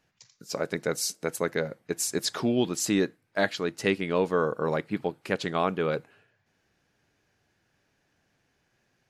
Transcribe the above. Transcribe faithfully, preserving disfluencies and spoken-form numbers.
So I think that's that's like a it's it's cool to see it actually taking over, or like people catching on to it.